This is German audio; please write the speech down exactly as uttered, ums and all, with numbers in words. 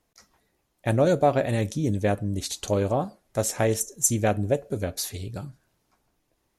Erneuerbare Energien werden nicht teurer, das heißt, sie werden wettbewerbsfähiger.